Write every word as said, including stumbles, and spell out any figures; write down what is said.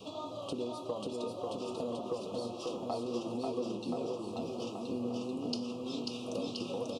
Today's promise, today's promise, today's promise. I will never leave you. Thank you for that.